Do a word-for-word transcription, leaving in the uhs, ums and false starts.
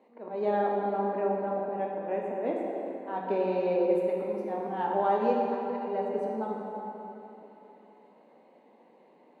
que vaya un hombre o una mujer a correr, ¿sabes? A que, este, ¿cómo se llama? O alguien a las que son mamás